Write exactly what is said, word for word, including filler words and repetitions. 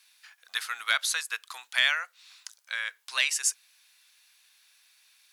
different websites that compare uh, places